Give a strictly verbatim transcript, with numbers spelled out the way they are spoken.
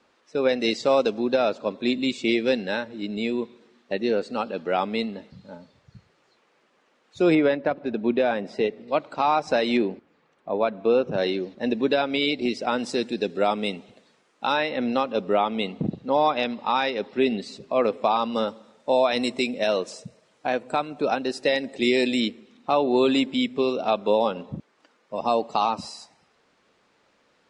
So when they saw the Buddha was completely shaven, uh, he knew that it was not a Brahmin. Uh. So he went up to the Buddha and said, "What caste are you? Or what birth are you?" And the Buddha made his answer to the Brahmin, "I am not a Brahmin, nor am I a prince or a farmer or anything else. I have come to understand clearly how worldly people are born, or how castes